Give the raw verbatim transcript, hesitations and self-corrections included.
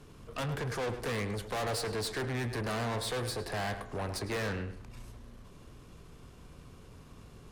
uncontrolled things brought us a distributed denial of service attack once again.